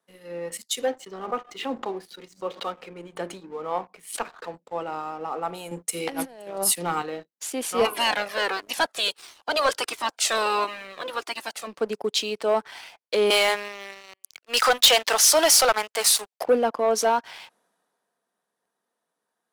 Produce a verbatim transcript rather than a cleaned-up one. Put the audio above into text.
Ehm, se ci pensi da una parte c'è un po' questo risvolto anche meditativo, no, che stacca un po' la la la mente È la mente vero. razionale, Sì, sì, è no? vero, è vero. Difatti ogni volta che faccio mhmm, ogni volta che faccio un po' di cucito, ehm, mi concentro solo e solamente su quella cosa